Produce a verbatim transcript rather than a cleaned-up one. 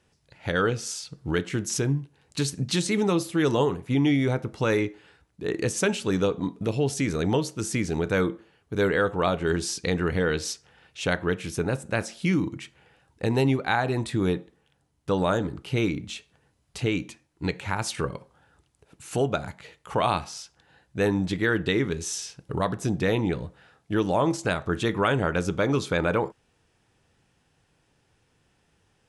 Harris, Richardson, just just even those three alone, if you knew you had to play essentially the the whole season, like most of the season without without Eric Rogers, Andrew Harris, Shaq Richardson, that's that's huge. And then you add into it the linemen, Cage, Tate, Nicastro, fullback, Cross, then Ja'Gared Davis, Robertson Daniel, your long snapper, Jake Reinhardt. As a Bengals fan, I don't